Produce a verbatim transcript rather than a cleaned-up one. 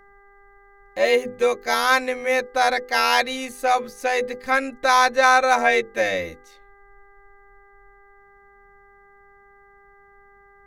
एहि दोकान में तरकारी सब सदिखन ताजा रहैत अछि।